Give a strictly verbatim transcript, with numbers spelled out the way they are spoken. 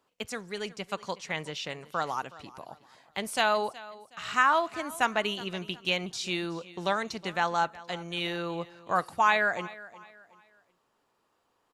it's a really difficult transition for a lot of people. And so how can somebody even begin to learn to develop a new or acquire a